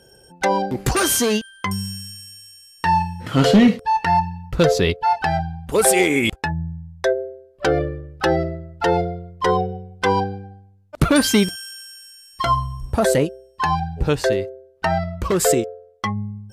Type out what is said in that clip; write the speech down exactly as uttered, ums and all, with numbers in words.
Pussy. Pussy? Pussy. Pussy. Pussy. Pussy. Pussy. Pussy.